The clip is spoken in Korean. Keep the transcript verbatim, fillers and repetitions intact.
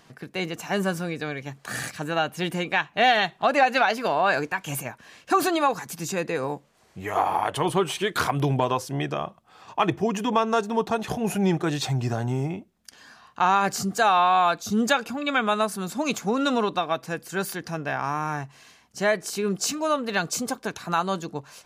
그때 이제 자연산송이 좀 이렇게 딱 가져다 드릴 테니까 예 어디 가지 마시고 여기 딱 계세요. 형수님하고 같이 드셔야 돼요. 이야, 저 솔직히 감동받았습니다. 아니 보지도 만나지도 못한 형수님까지 챙기다니. 아 진짜 진작 형님을 만났으면 송이 좋은 놈으로다가 드렸을 텐데. 아 제가 지금 친구놈들이랑 친척들 다 나눠주고